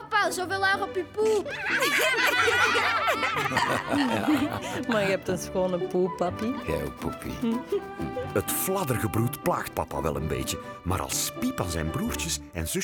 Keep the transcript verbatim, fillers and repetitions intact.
Papa, zoveel haar op je poep. Maar je hebt een schone poep, papi. Jij ook, poepie. Het fladdergebroed plaagt papa wel een beetje. Maar als Piep aan zijn broertjes en zusjes